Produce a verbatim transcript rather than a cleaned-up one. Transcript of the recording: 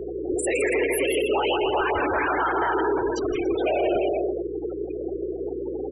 So you're going to see white background on them.